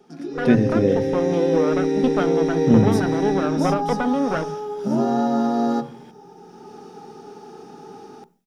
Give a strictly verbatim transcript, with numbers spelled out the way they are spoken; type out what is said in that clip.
对对对。嗯。